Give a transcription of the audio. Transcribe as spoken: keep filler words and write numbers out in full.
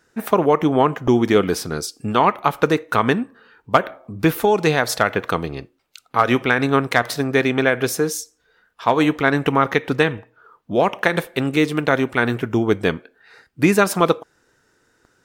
for what you want to do with your listeners, not after they come in, but before they have started coming in. Are you planning on capturing their email addresses? How are you planning to market to them? What kind of engagement are you planning to do with them? These are some of the